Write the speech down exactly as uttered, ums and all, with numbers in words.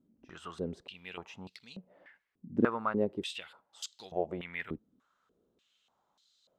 čiže so zemskými ročníkmi. Drevo má nejaký vzťah s kovovými ročníkmi.